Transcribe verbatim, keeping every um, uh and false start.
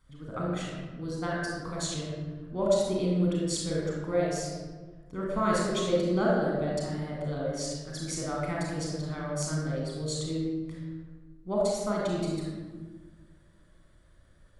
with unction was that to the question, what is the inward and spiritual grace? The reply to which Lady Ludlow bent her head the lowest, as we said our catechism to her on Sundays, was to, what is thy duty to